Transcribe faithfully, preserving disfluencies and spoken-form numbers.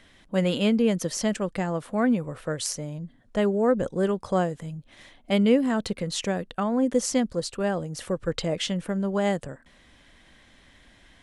When the Indians of Central California were first seen, they wore but little clothing and knew how to construct only the simplest dwellings for protection from the weather.